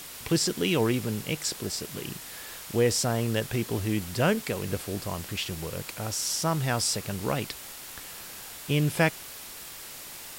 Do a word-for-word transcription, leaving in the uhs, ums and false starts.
implicitly or even explicitly, we're saying that people who don't go into full-time Christian work are somehow second-rate. In fact,